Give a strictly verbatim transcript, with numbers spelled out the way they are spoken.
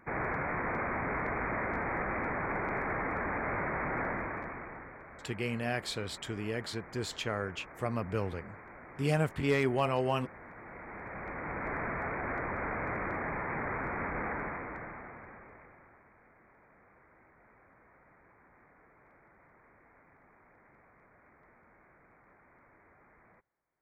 to gain access to the exit discharge from a building. The N F P A one oh one